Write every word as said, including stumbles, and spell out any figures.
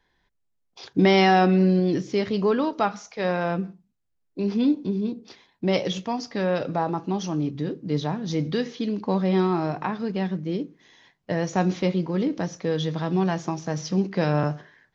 Mais euh, c'est rigolo parce que... Mhm, mhm. Mais je pense que bah, maintenant j'en ai deux déjà. J'ai deux films coréens euh, à regarder. Euh, ça me fait rigoler parce que j'ai vraiment la sensation que